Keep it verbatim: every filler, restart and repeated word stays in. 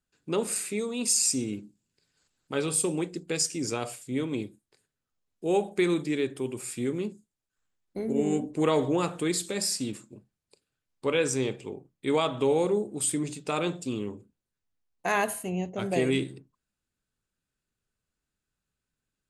Não filme em si, mas eu sou muito de pesquisar filme ou pelo diretor do filme ou Uhum. por algum ator específico. Por exemplo, eu adoro os filmes de Tarantino. Ah, sim, eu também. Aquele